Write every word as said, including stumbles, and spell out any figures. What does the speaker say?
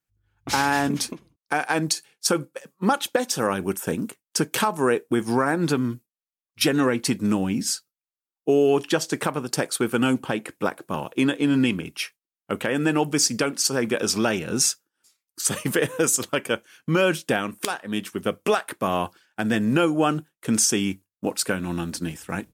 And and so much better, I would think, to cover it with random generated noise, or just to cover the text with an opaque black bar in a, in an image. Okay, and then obviously don't save it as layers. Save it as like a merged down flat image with a black bar, and then no one can see what's going on underneath, right?